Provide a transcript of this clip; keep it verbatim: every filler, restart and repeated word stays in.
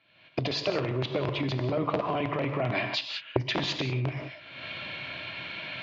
The distillery was built using local high-grade granite with two steam